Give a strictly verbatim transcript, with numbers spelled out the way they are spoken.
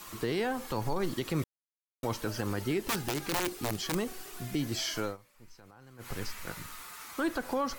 ідея того, яким можете взаємодіяти з деякими іншими, більш функціональними пристроями. Ну і також